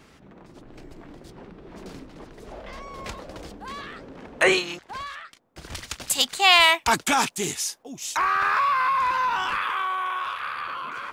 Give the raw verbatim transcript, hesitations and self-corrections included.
Hey. Take care. I got this. Oh, shit. Ah!